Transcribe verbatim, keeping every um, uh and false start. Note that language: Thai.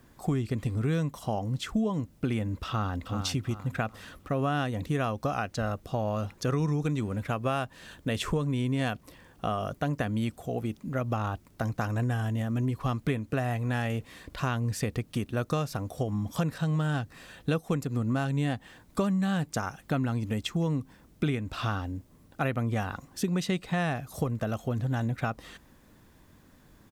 คุยกันถึงเรื่องของช่วงเปลี่ยนผ่านของชีวิตนะครับเพราะว่าอย่างที่เราก็อาจจะพอจะรู้ๆกันอยู่นะครับว่าในช่วงนี้เนี่ยตั้งแต่มีโควิดระบาดต่างๆนานาเนี่ยมันมีความเปลี่ยนแปลงในทางเศรษฐกิจแล้วก็สังคมค่อนข้างมากแล้วคนจำนวนมากเนี่ยก็น่าจะกำลังอยู่ในช่วงเปลี่ยนผ่านอะไรบางอย่างซึ่งไม่ใช่แค่คนแต่ละคนเท่านั้นนะครับ